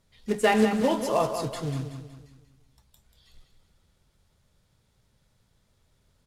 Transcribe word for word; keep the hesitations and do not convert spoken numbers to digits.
mit seinem Geburtsort zu tun.